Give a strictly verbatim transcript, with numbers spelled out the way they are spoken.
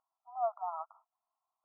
No doubt.